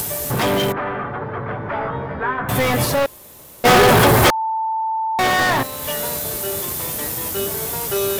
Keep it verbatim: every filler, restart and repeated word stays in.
So